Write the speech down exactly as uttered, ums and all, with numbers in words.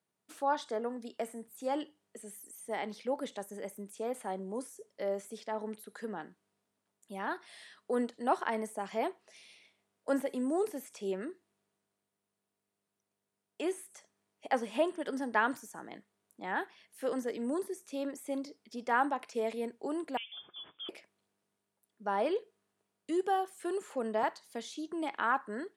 Vorstellung, wie essentiell, es ist, es ist ja eigentlich logisch, dass es essentiell sein muss, äh, sich darum zu kümmern. Ja? Und noch eine Sache, unser Immunsystem ist, also hängt mit unserem Darm zusammen. Ja? Für unser Immunsystem sind die Darmbakterien unglaublich wichtig, weil über fünfhundert verschiedene Arten